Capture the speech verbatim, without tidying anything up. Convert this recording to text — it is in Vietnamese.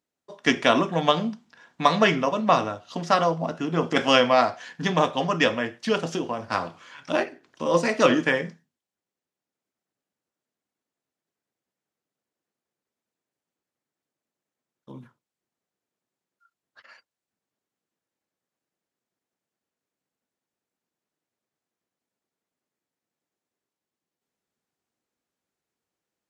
Kể cả lúc nó mắng mắng mình nó vẫn bảo là "Không sao đâu, mọi thứ đều tuyệt vời mà, nhưng mà có một điểm này chưa thật sự hoàn hảo." Đấy, nó sẽ kiểu như thế. Ừm.